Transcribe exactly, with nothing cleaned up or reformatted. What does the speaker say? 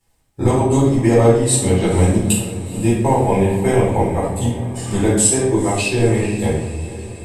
L'ordolibéralisme germanique dépend en effet en grande partie de l'accès au marché américain.